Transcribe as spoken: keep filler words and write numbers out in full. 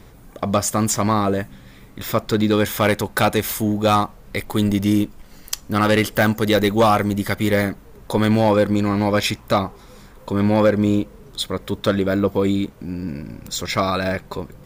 abbastanza male, il fatto di dover fare toccata e fuga e quindi di non avere il tempo di adeguarmi, di capire come muovermi in una nuova città, come muovermi soprattutto a livello poi mh, sociale, ecco.